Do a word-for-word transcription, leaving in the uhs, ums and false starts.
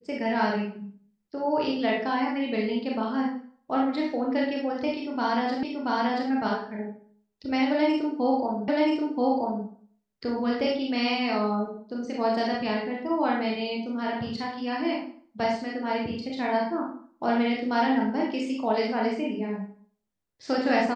से घर आ रही थी, तो एक लड़का आया मेरी बिल्डिंग के बाहर और मुझे फ़ोन करके बोलता है कि तू बाहर आ जा, मैं बात खड़ा हूँ। तो मैंने बोला कि तुम हो कौन? बोला कि तुम हो कौन? तो वो बोलता है कि मैं अ, तुमसे बहुत ज़्यादा प्यार करता हूँ और मैंने तुम्हारा पीछा किया है। बस मैं तुम्हारे पीछे चढ़ा था और मैंने तुम्हारा नंबर किसी कॉलेज वाले से लिया है। सोचो ऐसा